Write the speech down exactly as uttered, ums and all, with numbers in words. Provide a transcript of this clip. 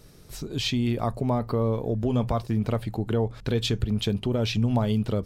și acum că o bună parte din traficul greu trece prin centura și nu mai intră